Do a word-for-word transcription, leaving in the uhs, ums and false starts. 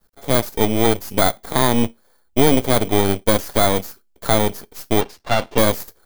podcast awards dot com. We're in the category of Best College, college Sports Podcast.